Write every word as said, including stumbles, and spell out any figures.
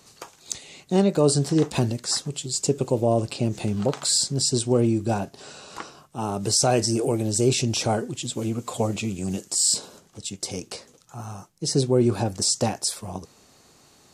And it goes into the appendix, which is typical of all the campaign books. And this is where you got, uh, besides the organization chart, which is where you record your units that you take, uh, this is where you have the stats for all the